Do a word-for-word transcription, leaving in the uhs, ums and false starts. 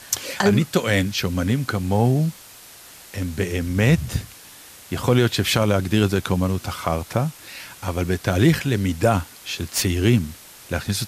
אני טוען שאומנים כמוהו, הם באמת, יכול להיות שאפשר להגדיר את זה כאומנות החרטה, אבל בתהליך למידה של צעירים, להכניס